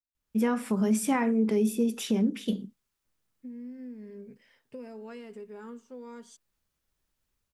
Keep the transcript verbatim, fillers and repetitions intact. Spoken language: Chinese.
比较符合夏日的一些甜品。嗯，对，我也觉得，比方说。